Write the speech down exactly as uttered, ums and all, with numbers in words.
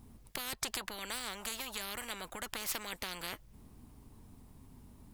பார்ட்டிக்கு போனால் அங்கேயும் யாரும் நம்ம கூட பேச மாட்டாங்க.